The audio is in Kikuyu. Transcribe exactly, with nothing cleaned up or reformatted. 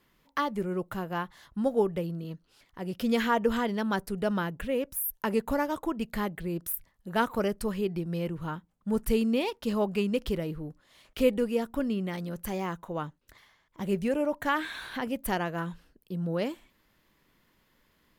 athiũrũrũkaga mũgũnda-inĩ. Agĩkinya handũ harĩ na matunda ma grapes, agĩkora gakundi ka grapes gakoretwo hĩndĩ meruha mũtĩ-inĩ kĩhonge-inĩ kĩraihu, kĩndũ gĩa kũnina nyota yakwa. Agĩthiũrũrũka agĩtaraga imwe